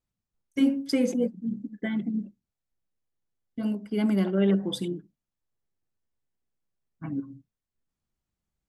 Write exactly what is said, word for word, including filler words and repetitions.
Sí, sí, sí, exactamente. Tengo que ir a mirar lo de la cocina. Ah, no.